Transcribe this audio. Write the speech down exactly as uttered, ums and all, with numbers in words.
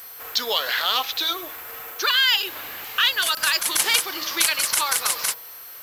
Do I have to? Drive! I know a guy who'll pay for these Reganese cargoes.